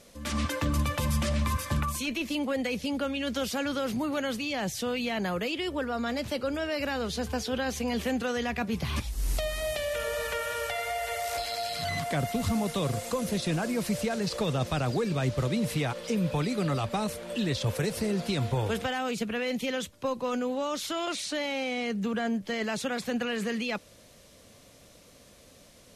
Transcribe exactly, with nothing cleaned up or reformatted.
siete y cincuenta y cinco minutos, saludos, muy buenos días. Soy Ana Oreiro y Huelva amanece con nueve grados a estas horas en el centro de la capital. Cartuja Motor, concesionario oficial Skoda para Huelva y provincia en Polígono La Paz, les ofrece el tiempo. Pues para hoy se prevén cielos poco nubosos eh, durante las horas centrales del día.